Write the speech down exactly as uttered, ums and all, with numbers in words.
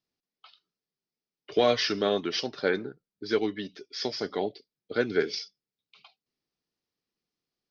trois chemin de Chantraine, zéro huit, cent cinquante Renwez